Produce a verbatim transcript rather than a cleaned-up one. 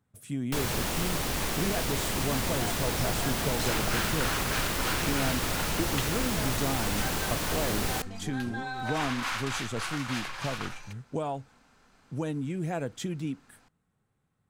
a few years. But he, we had this one place called Pastor Called That It's a Church, and it was really designed, a play, to run versus a three-deep coverage. Well, when you had a two-deep